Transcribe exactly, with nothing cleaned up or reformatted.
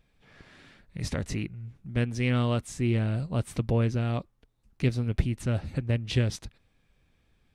He starts eating. Benzino lets the uh, lets the boys out, gives them the pizza, and then just